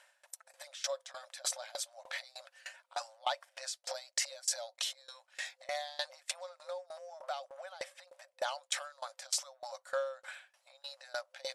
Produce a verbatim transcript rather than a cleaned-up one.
I think short-term Tesla has more pain. I like this play, T S L Q. And if you want to know more about when I think the downturn on Tesla will occur, you need to pay